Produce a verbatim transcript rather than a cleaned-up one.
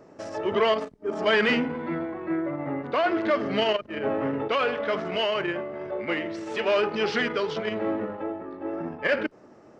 Угроз из войны только в море, только в море мы сегодня жить должны. Это